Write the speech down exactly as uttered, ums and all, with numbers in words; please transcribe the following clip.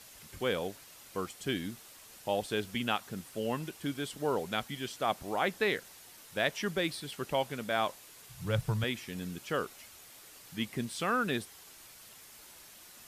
twelve, verse two, Paul says, be not conformed to this world. Now, if you just stop right there, that's your basis for talking about reformation in the church. The concern is